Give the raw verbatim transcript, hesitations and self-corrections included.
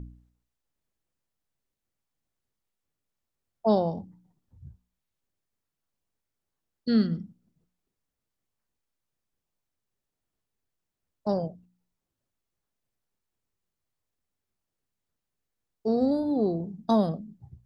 어, 음, 어. 오, 어.